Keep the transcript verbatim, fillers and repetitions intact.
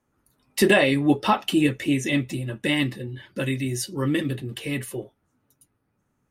Today, Wupatki appears empty and abandoned, but it is remembered and cared for.